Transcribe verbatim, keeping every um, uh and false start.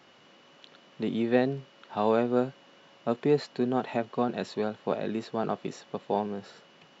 the event however appears to not have gone as well for at least one of its performers